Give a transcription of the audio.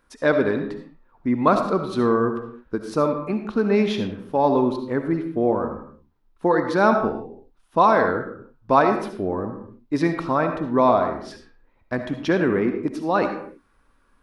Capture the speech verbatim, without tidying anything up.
It's evident we must observe that some inclination follows every form. For example, fire, by its form, is inclined to rise and to generate its light.